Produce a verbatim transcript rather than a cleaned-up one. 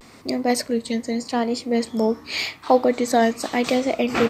Best collections and stylish best book. How Curtis I T S and